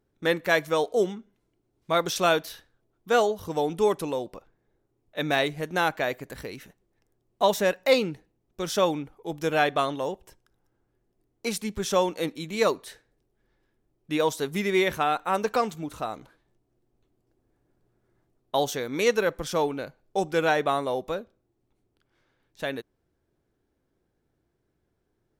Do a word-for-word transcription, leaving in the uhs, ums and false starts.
Men kijkt wel om, maar besluit wel gewoon door te lopen en mij het nakijken te geven. Als er één persoon op de rijbaan loopt, is die persoon een idioot, die als de Wiedeweerga aan de kant moet gaan. Als er meerdere personen op de rijbaan lopen, zijn het